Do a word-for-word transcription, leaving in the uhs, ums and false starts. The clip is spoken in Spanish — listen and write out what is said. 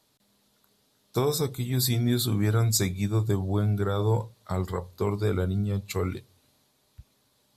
Todos aquellos indios hubieran seguido de buen grado al raptor de la Niña Chole.